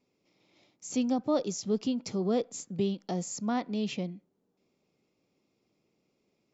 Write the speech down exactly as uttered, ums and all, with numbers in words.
Singapore is working towards being a smart nation